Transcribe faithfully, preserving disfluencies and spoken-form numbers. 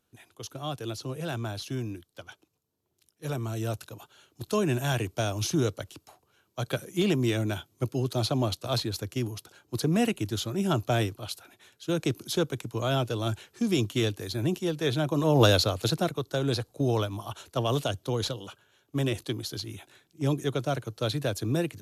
koska ajatellaan, että se on elämää synnyttävä, elämää jatkava. Mutta toinen ääripää on syöpäkipu. Vaikka ilmiönä me puhutaan samasta asiasta kivusta, mutta se merkitys on ihan päinvastainen. Syöpäkipu ajatellaan hyvin kielteisenä, niin kielteisenä kuin olla ja saattaa. Se tarkoittaa yleensä kuolemaa tavalla tai toisella, menehtymistä siihen, joka tarkoittaa sitä, että se merkitys